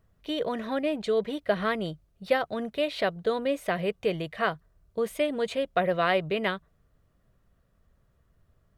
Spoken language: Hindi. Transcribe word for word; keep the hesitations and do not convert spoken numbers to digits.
कि उन्होंने जो भी कहानी, या उनके शब्दों में साहित्य लिखा, उसे मुझे पढ़वाए बिना